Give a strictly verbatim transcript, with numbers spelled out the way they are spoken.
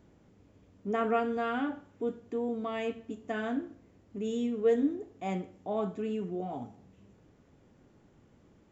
Narana Putumaippittan, Lee Wen and Audrey Wong